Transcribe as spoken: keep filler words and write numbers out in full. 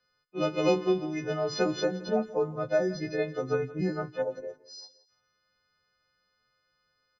La calor produïda en el seu centre fon metalls i trenca els orificis amb fòldex.